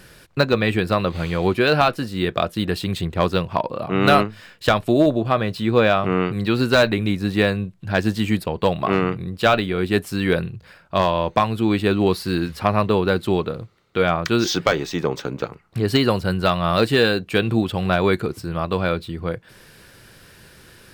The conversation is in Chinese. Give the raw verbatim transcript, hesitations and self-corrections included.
那个没选上的朋友，我觉得他自己也把自己的心情调整好了、啊嗯、那想服务不怕没机会啊、嗯、你就是在邻里之间还是继续走动嘛、嗯、你家里有一些资源呃，帮助一些弱势常常都有在做的，对啊，就是失败也是一种成长，也是一种成长啊，而且卷土重来未可知嘛，都还有机会。